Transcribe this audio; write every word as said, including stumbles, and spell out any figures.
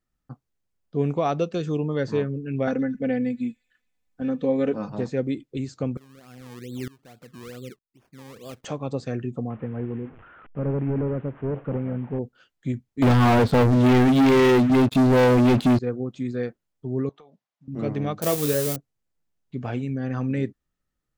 तो उनको आदत है शुरू में वैसे हाँ एनवायरनमेंट में रहने की, है ना। तो अगर हाँ हाँ जैसे अभी इस कंपनी में आए हैं, ये जो स्टार्टअप है, अगर इसमें अच्छा खासा सैलरी कमाते हैं भाई वो लोग, और अगर ये लोग ऐसा फोर्स करेंगे उनको कि यहाँ ऐसा ये ये ये चीज़ है, ये चीज़ है, वो चीज़ है, तो वो लोग तो, उनका दिमाग हम्म खराब हो जाएगा कि भाई मैंने हमने